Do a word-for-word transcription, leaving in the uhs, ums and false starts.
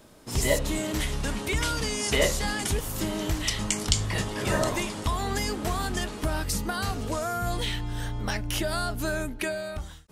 Sit. Sit. Good girl. My cover girl.